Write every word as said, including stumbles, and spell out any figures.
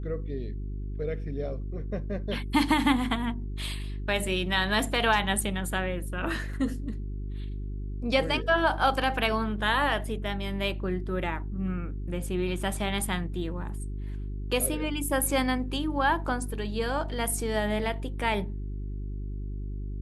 creo que fuera exiliado. Pues sí, no, no es peruano si no sabe eso. Yo Muy tengo bien. otra pregunta, así también de cultura, mm, de civilizaciones antiguas. ¿Qué A ver. civilización antigua construyó la ciudadela Tikal?